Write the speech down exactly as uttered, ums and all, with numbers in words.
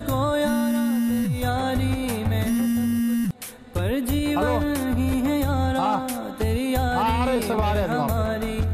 को यारा यारी में पर जीवन ही है यारा तेरी यारी हमारी।